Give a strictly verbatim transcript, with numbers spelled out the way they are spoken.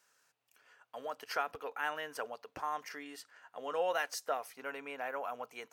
I want the tropical islands. I want the palm trees. I want all that stuff. You know what I mean? I don't. I want the